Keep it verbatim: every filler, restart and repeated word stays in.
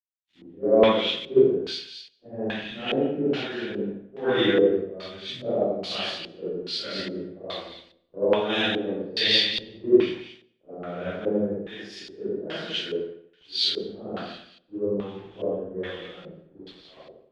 Well, physics. And nineteen forty of two thousand scientists were all landed on the same conclusion. That when it's the temperature, at a certain time, you will not plug the other.